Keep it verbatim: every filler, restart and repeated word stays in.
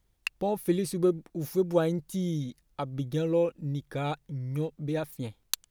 Pon felisu be ufue buainti abigen lo nika nyo be afin.